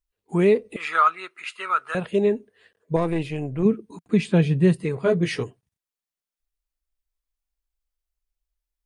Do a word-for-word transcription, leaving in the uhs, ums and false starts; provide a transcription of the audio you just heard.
Wê ji aliyê piştêva derxînin, bavê jin dûr û pişta ji destên xwe bişon.